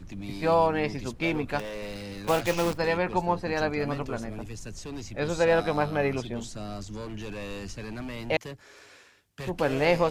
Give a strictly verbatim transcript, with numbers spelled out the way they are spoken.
visiones y su química, porque me gustaría ver cómo sería la vida en otro planeta. Eso sería lo que más me haría ilusión. Súper lejos.